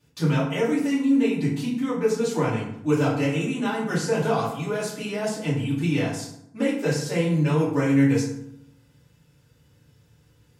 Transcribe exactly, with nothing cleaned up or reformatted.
To mount everything you need to keep your business running with up to eighty-nine percent off U S P S and U P S. Make the same no-brainer decision.